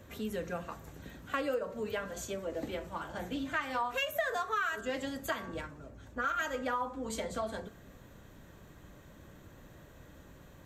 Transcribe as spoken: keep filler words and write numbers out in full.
披着就好。它又有不一样的纤维的变化了，很厉害哦。黑色的话，我觉得就是赞扬了。然后它的腰部显瘦程度。